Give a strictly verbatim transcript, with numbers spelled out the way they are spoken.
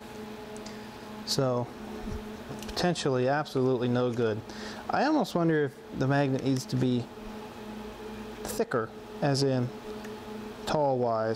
So potentially absolutely no good. I almost wonder if the magnet needs to be thicker, as in tall wise.